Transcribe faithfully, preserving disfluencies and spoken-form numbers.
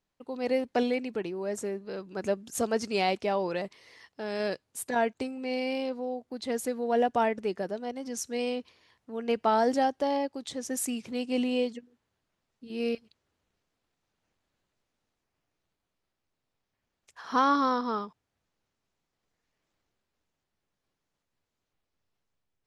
को मेरे पल्ले नहीं पड़ी वो ऐसे अ, मतलब समझ नहीं आया क्या हो रहा है। स्टार्टिंग में वो कुछ ऐसे वो वाला पार्ट देखा था मैंने जिसमें वो नेपाल जाता है कुछ ऐसे सीखने के लिए जो ये। हाँ हाँ हाँ।